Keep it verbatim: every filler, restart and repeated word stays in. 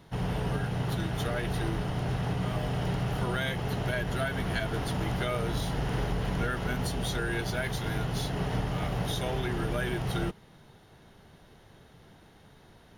or to try to um, correct bad driving habits, because there have been some serious accidents uh, solely related to